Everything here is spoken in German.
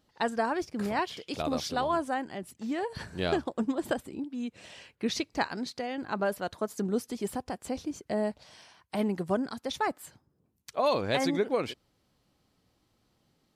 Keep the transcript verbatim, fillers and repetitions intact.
Also da habe ich gemerkt, Quatsch, ich muss schlauer sein als ihr ja. und muss das irgendwie geschickter anstellen, aber es war trotzdem lustig. Es hat tatsächlich äh, eine gewonnen aus der Schweiz. Oh, herzlichen Ein, Glückwunsch.